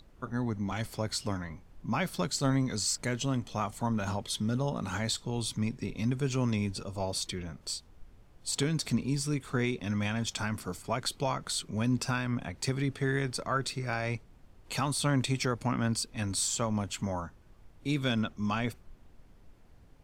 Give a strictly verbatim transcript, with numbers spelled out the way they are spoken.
Partner with MyFlex Learning. MyFlex Learning is a scheduling platform that helps middle and high schools meet the individual needs of all students. Students can easily create and manage time for flex blocks, win time, activity periods, R T I, counselor and teacher appointments, and so much more. Even My